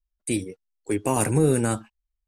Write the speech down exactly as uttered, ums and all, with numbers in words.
kui paar mõõna